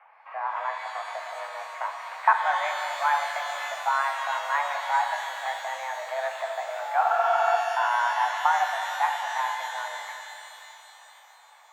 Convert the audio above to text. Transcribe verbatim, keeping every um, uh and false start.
I like the whole system in this truck. A couple of reasons why we think you should buy from Langley Private compared to any other dealership that you would go to, uh, as part of the protection package on your